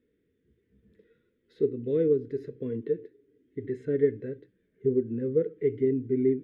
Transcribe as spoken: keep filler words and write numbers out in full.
So the boy was disappointed. He decided that he would never again believe